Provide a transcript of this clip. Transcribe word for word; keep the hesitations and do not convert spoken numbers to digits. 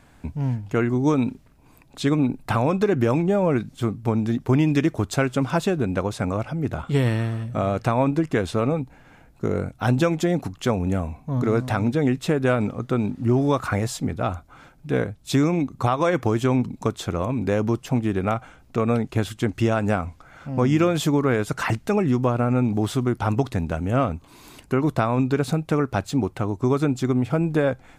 음. 결국은 지금 당원들의 명령을 좀 본인들이 고찰을 좀 하셔야 된다고 생각을 합니다. 예. 어, 당원들께서는 그 안정적인 국정 운영 그리고 어. 당정 일체에 대한 어떤 요구가 강했습니다. 근데 지금 과거에 보여준 것처럼 내부 총질이나 또는 계속적인 비아냥 뭐 이런 식으로 해서 갈등을 유발하는 모습이 반복된다면 결국 당원들의 선택을 받지 못하고 그것은 지금 현대